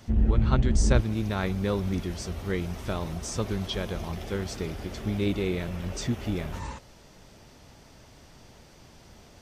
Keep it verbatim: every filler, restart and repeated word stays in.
one hundred seventy-nine millimeters of rain fell in southern Jeddah on Thursday between eight A M and two P M